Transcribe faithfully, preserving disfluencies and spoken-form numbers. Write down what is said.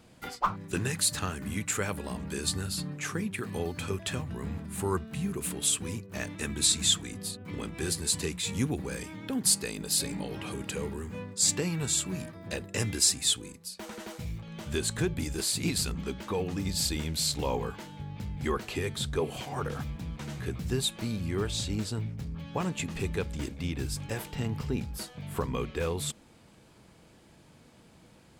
The next time you travel on business, trade your old hotel room for a beautiful suite at Embassy Suites. When business takes you away, don't stay in the same old hotel room. Stay in a suite at Embassy Suites. This could be the season the goalies seem slower. Your kicks go harder. Could this be your season? Why don't you pick up the Adidas F ten cleats from Modell's